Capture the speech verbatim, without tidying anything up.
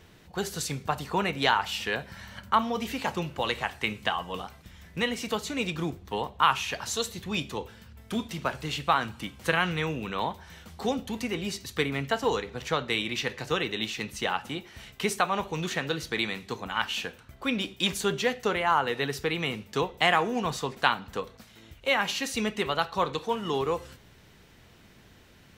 Questo simpaticone di Ash ha modificato un po' le carte in tavola. Nelle situazioni di gruppo, Ash ha sostituito tutti i partecipanti tranne uno con tutti degli sperimentatori, perciò dei ricercatori e degli scienziati che stavano conducendo l'esperimento con Ash. Quindi il soggetto reale dell'esperimento era uno soltanto e Ash si metteva d'accordo con loro